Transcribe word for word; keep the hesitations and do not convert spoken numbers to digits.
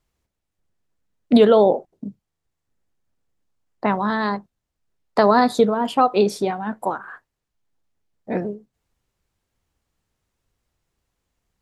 ยุโรปแต่ว่าแต่ว่าคิดว่าชอบเอเชียมากกว่าเออ